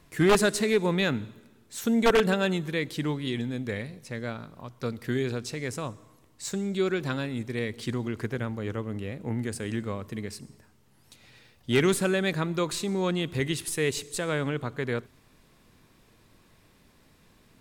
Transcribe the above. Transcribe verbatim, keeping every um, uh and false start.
교회사 책에 보면 순교를 당한 이들의 기록이 있는데, 제가 어떤 교회사 책에서 순교를 당한 이들의 기록을 그대로 한번 여러분께 옮겨서 읽어드리겠습니다. 예루살렘의 감독 시므온이 백이십 세에 십자가형을 받게 되었다.